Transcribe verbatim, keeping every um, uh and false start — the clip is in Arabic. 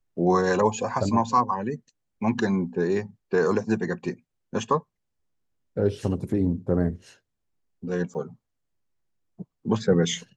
ولو السؤال حاسس ان هو تمام. صعب عليك، ممكن ت... ايه تقول لي احذف اجابتين. قشطه. قشطة، متفقين. تمام. زي الفل. بص يا باشا،